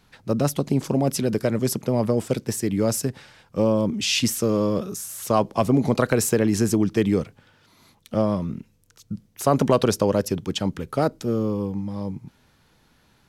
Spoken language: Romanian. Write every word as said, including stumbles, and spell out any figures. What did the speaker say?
dar dați toate informațiile de care nevoie să putem avea oferte serioase uh, și să, să avem un contract care să se realizeze ulterior. Uh, s-a întâmplat o restaurație după ce am plecat, uh,